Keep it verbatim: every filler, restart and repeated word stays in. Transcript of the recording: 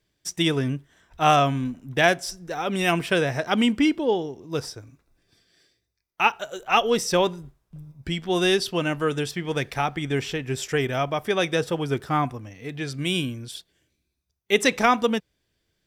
stealing. Um, that's, I mean, I'm sure that, I mean, people, listen, I, I always tell people this whenever there's people that copy their shit just straight up. I feel like that's always a compliment. It just means it's a compliment